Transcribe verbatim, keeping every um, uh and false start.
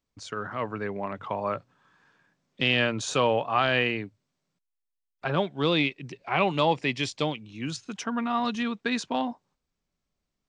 or however they want to call it. And so I, I don't really, I don't know if they just don't use the terminology with baseball.